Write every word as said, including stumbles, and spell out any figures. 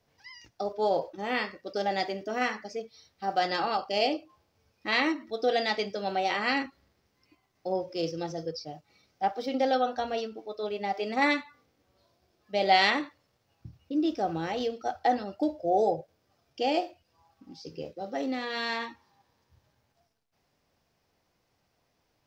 Opo, ha? Puputulan natin to ha? Kasi haba na, oh, okay? Ha? Puputulan natin to mamaya, ha? Okay, sumasagot siya. Tapos yung dalawang kamay yung puputulin natin, ha? Bella? Hindi kamay, yung, ka ano, kuko. Okay? Sige, bye-bye na.